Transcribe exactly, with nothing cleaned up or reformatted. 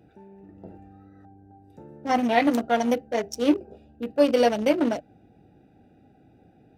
பாருங்க நம்ம கலந்துட்டாச்சு. இப்போ இதுல வந்து நம்ம